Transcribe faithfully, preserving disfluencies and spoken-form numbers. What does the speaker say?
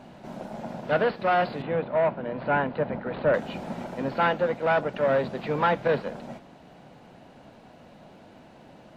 Now, this glass is used often in scientific research, in the scientific laboratories that you might visit.